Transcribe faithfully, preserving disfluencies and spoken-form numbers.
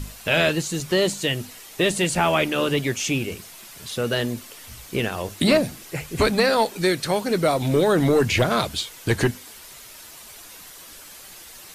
uh, this is this, and this is how I know that you're cheating. So then, you know. Yeah, but now they're talking about more and more jobs that could